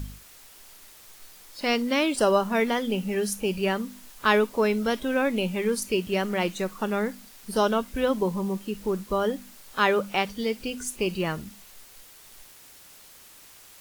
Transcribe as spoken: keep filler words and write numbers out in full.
চেন্নাইৰ জৱাহৰলাল নেহৰু ষ্টেডিয়াম আৰু কোইম্বাটুৰৰ নেহৰু ষ্টেডিয়াম ৰাজ্যখনৰ জনপ্ৰিয় বহুমুখী ফুটবল আৰু এথলেটিকছ ষ্টেডিয়াম।